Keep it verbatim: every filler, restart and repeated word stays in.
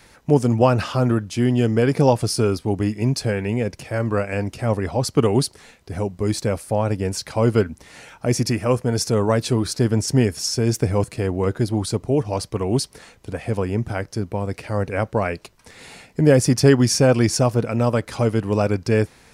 More than one hundred junior medical officers will be interning at Canberra and Calvary hospitals to help boost our fight against COVID. A C T Health Minister Rachel Stephen-Smith says the healthcare workers will support hospitals that are heavily impacted by the current outbreak. In the A C T, we sadly suffered another COVID-related death.